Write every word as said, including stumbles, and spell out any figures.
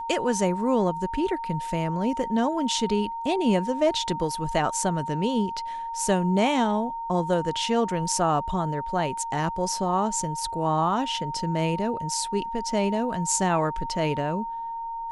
It was a rule of the Peterkin family that no one should eat any of the vegetables without some of the meat, so now, although the children saw upon their plates applesauce and squash and tomato and sweet potato and sour potato,